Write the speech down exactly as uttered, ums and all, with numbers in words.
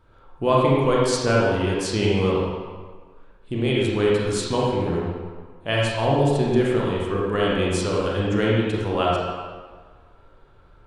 Walking quite steadily yet seeing little, he made his way to the smoking room, asked almost indifferently for a brandy and soda, and drained it to the last.